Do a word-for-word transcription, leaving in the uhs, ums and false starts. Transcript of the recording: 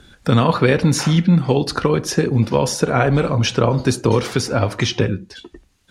Danach werden sieben Holzkreuze und Wassereimer am Strand des Dorfes aufgestellt.